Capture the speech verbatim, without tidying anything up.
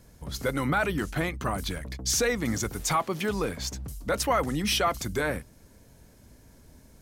That no matter your paint project, saving is at the top of your list. That's why when you shop today,